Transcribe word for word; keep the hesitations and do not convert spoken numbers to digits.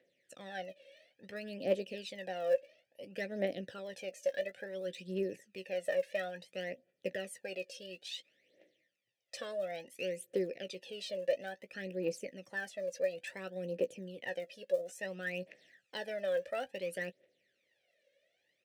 on bringing education about government and politics to underprivileged youth, because I found that the best way to teach tolerance is through education, but not the kind where you sit in the classroom. It's where you travel and you get to meet other people. So my other nonprofit is actually